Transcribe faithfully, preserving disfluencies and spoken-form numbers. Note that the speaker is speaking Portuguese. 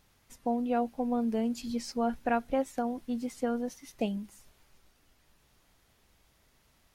Responde ao comandante de sua própria ação e de seus assistentes.